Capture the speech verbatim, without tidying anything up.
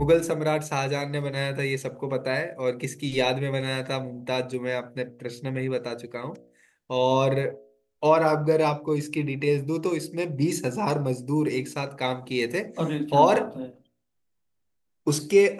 मुगल सम्राट शाहजहां ने बनाया था, ये सबको पता है। और किसकी याद में बनाया था? मुमताज, जो मैं अपने प्रश्न में ही बता चुका हूँ। और और अगर आपको इसकी डिटेल्स दूं तो इसमें बीस हजार मजदूर एक साथ काम किए थे। अरे क्या और बात है। उसके